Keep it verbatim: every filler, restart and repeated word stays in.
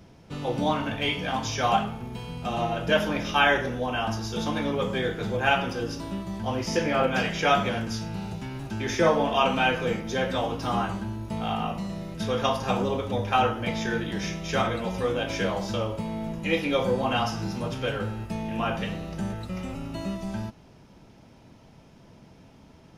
a one and an eighth ounce shot, uh, definitely higher than one ounces, so something a little bit bigger, because what happens is on these semi-automatic shotguns, your shell won't automatically eject all the time. Uh, so it helps to have a little bit more powder to make sure that your sh shotgun will throw that shell. So anything over one ounce is much better, in my opinion.